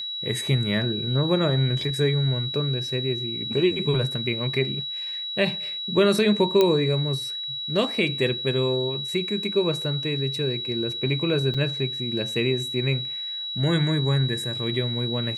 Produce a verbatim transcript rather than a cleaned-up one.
Es genial. No, bueno, en Netflix hay un montón de series y películas también, aunque, el- eh, bueno, soy un poco, digamos, no hater, pero sí critico bastante el hecho de que las películas de Netflix y las series tienen muy, muy buen desarrollo, muy buena